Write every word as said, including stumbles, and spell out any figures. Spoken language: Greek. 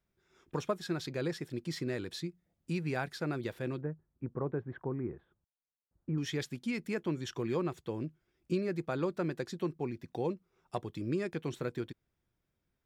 Προσπάθησε να συγκαλέσει εθνική συνέλευση, ήδη άρχισαν να διαφαίνονται οι πρώτες δυσκολίες. Η ουσιαστική αιτία των δυσκολιών αυτών είναι η αντιπαλότητα μεταξύ των πολιτικών από τη μία και των στρατιωτικών